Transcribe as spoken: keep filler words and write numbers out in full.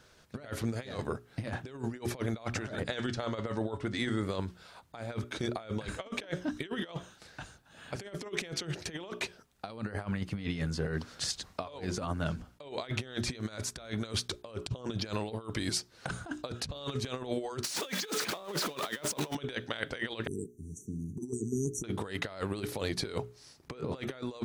the right. guy from The Hangover. Yeah. yeah. They were real fucking doctors. Right. And every time I've ever worked with either of them, I have, I'm like, okay, here we go. I think I have throat cancer. Take a look. I wonder how many comedians are just always oh. on them. Oh, I guarantee you Matt's diagnosed a ton of genital herpes, a ton of genital warts. Like, just comics going, I got something on my dick, Matt. Take a look. He's a great guy, really funny, too. But, like, I love